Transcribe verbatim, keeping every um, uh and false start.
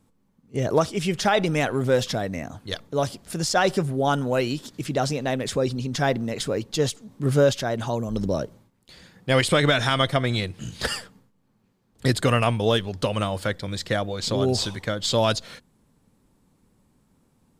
Yeah, like if you've traded him out, reverse trade now. Yeah. Like for the sake of one week, if he doesn't get named next week and you can trade him next week, just reverse trade and hold on to the bloke. Now, we spoke about Hammer coming in. It's got an unbelievable domino effect on this Cowboys side Ooh. and Supercoach sides.